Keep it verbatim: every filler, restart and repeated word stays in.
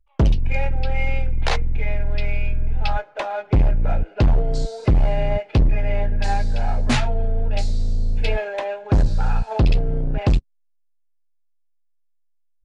Chicken wing, chicken wing, hot dog and bologna, chicken and macaroni, chillin' with my homie.